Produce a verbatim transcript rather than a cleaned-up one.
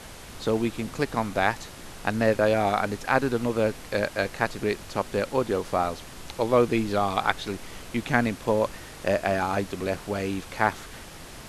So we can click on that, and there they are, and it's added another uh, uh, category at the top there, audio files. Although these are actually, you can import uh, A I, W F, WAV, C A F,